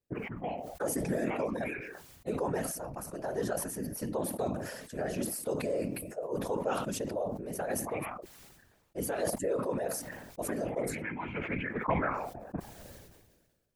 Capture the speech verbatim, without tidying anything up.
C'est clair, les commerçants, parce que tu as déjà, ça, c'est, c'est ton stock. Tu l'as juste stocké autre part que chez toi, mais ça reste, et ça reste du commerce. En fait, moi, je fais du commerce.